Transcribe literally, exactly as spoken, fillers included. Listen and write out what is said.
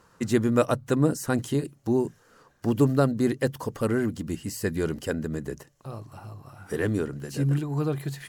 cebime attı mı sanki bu budumdan bir et koparır gibi hissediyorum kendimi dedi. Allah Allah. Veremiyorum dedi. Cimrilik o kadar kötü bir